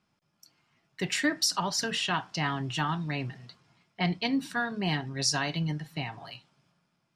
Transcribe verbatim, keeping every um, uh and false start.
The troops also shot down John Raymond, an infirm man residing in the family.